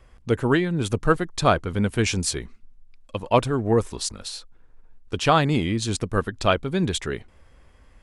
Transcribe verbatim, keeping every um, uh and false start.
The Korean is the perfect type of inefficiency, of utter worthlessness. The Chinese is the perfect type of industry.